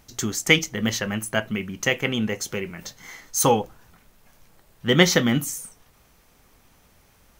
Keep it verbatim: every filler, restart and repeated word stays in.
to state the measurements that may be taken in the experiment. So the measurements